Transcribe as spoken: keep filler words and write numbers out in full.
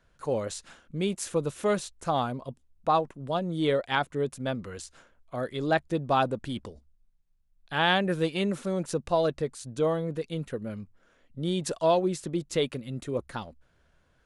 course meets for the first time about one year after its members are elected by the people, and the influence of politics during the interim needs always to be taken into account.